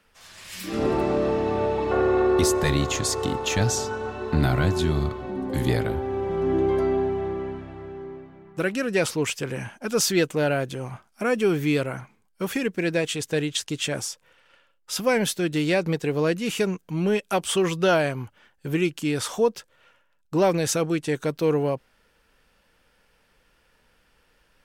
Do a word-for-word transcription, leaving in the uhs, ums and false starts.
Исторический час на радио «Вера». Дорогие радиослушатели, это Светлое радио, радио «Вера». В эфире передача «Исторический час». С вами в студии я, Дмитрий Володихин. Мы обсуждаем Великий Исход, главное событие которого